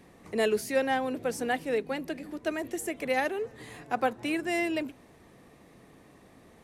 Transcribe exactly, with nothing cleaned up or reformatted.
en alusión a unos personajes de cuento que justamente se crearon a partir de la